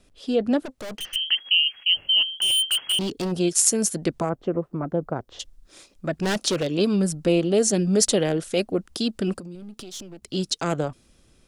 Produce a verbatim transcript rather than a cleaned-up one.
He had never thought he engaged since the departure of Mother Gutch. But naturally, Miss Bayliss and Mister Elphick would keep in communication with each other.